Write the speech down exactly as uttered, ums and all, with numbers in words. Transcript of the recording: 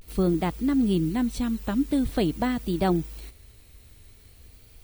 phường đạt năm nghìn năm trăm tám mươi tư phẩy ba tỷ đồng.